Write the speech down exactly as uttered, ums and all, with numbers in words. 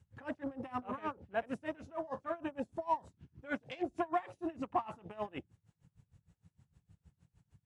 countrymen down the road. That's to say there's no alternative is false. There's insurrection is a possibility.